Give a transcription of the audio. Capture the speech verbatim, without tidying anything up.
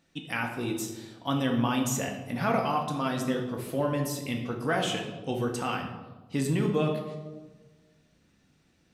athletes on their mindset and how to optimize their performance and progression over time. His new book,